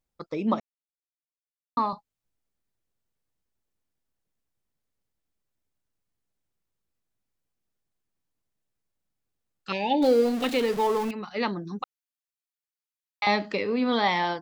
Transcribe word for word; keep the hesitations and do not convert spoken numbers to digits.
tỉ mỉ. Ờ. Có luôn, có chơi Lego luôn nhưng mà ý là mình hông có à, kiểu như là